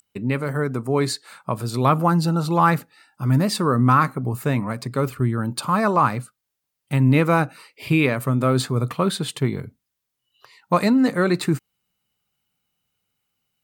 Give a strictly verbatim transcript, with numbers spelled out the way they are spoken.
He'd never heard the voice of his loved ones in his life. I mean, that's a remarkable thing, right? To go through your entire life and never hear from those who are the closest to you. Well, in the early two